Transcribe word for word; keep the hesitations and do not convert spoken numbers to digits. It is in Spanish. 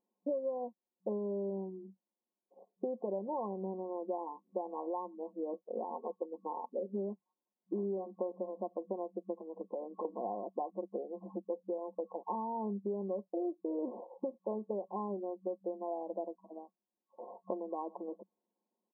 Oye, eh, sí, pero no, no, no, no, ya, ya no hablamos y eso, ya no somos nada de eso. Y entonces esa persona sí fue como que quedó incómoda, ¿verdad? Porque en esa situación fue como, ah, entiendo, sí, sí. Entonces, ay, no, qué pena, la verdad, recordar cuando andaba con eso.